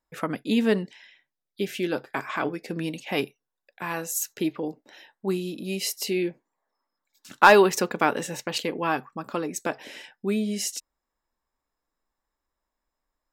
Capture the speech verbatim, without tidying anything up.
from it. Even if you look at how we communicate as people, we used to, I always talk about this, especially at work with my colleagues, but we used to